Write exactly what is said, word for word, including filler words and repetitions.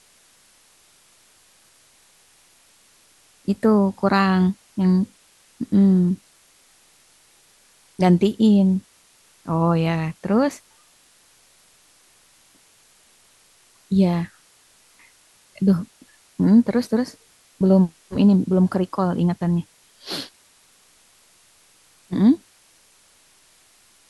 Itu kurang yang mm, gantiin. Oh ya, terus ya, duh, mm, terus terus belum ini belum ke recall ingatannya. Mm,